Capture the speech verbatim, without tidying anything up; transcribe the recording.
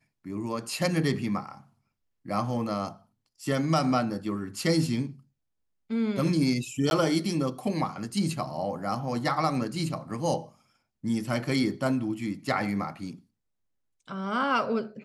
比如说牵着这匹马，然后呢，先慢慢的就是牵行，等嗯你学了一定的控马的技巧，然后压浪的技巧之后，你才可以单独去驾驭马匹。啊，我